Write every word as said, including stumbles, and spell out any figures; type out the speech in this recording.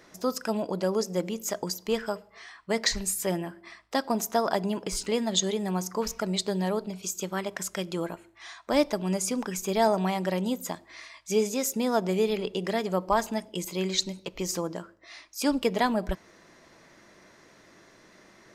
Стоцкому удалось добиться успехов в экшн-сценах. Так он стал одним из членов жюри на Московском международном фестивале каскадеров. Поэтому на съемках сериала «Моя граница» звезде смело доверили играть в опасных и зрелищных эпизодах. Съемки драмы